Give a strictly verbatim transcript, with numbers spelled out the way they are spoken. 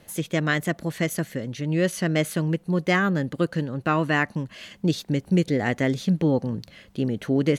sich der Mainzer Professor für Ingenieursvermessung mit modernen Brücken und Bauwerken, nicht mit mittelalterlichen Burgen. Die Methode